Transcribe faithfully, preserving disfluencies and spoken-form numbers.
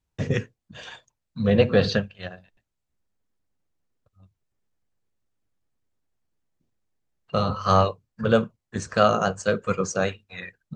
मैंने क्वेश्चन किया है। हाँ हाँ, मतलब इसका आंसर भरोसा ही है।